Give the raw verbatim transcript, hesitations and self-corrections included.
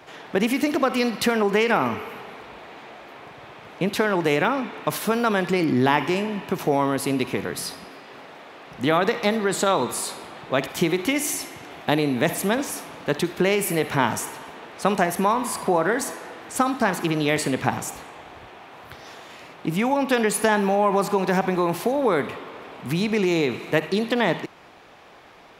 But if you think about the internal data, internal data are fundamentally lagging performance indicators. They are the end results of activities and investments that took place in the past, sometimes months, quarters, sometimes even years in the past. If you want to understand more what's going to happen going forward, we believe that internet